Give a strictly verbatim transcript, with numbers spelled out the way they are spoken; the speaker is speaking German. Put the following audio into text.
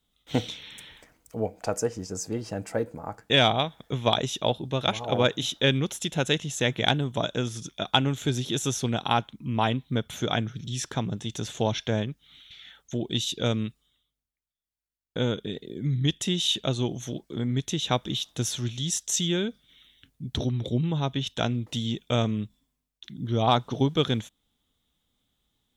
Oh, tatsächlich, das ist wirklich ein Trademark. Ja, war ich auch überrascht, wow. aber ich äh, nutze die tatsächlich sehr gerne, weil äh, an und für sich ist es so eine Art Mindmap für ein Release, kann man sich das vorstellen, wo ich ähm, äh, mittig, also wo mittig habe ich das Release-Ziel, drumrum habe ich dann die ähm, ja, gröberen